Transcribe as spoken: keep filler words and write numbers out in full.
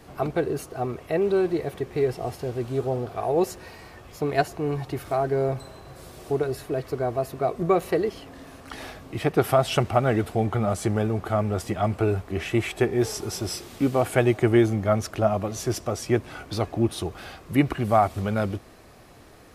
Ampel ist am Ende, die F D P ist aus der Regierung raus. Zum Ersten die Frage, oder ist vielleicht sogar, war es sogar überfällig? Ich hätte fast Champagner getrunken, als die Meldung kam, dass die Ampel Geschichte ist. Es ist überfällig gewesen, ganz klar, aber es ist passiert, ist auch gut so. Wie im Privaten, wenn ein